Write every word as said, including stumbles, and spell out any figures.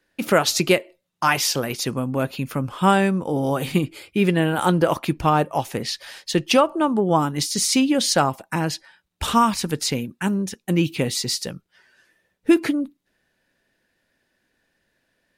for us to get isolated when working from home or even in an underoccupied office. So job number one is to see yourself as part of a team and an ecosystem who can